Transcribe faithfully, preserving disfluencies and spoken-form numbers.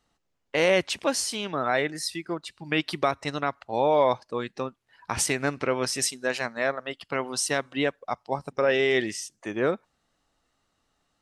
É, tipo assim, mano. Aí eles ficam, tipo, meio que batendo na porta, ou então acenando pra você, assim, da janela, meio que pra você abrir a, a porta pra eles, entendeu?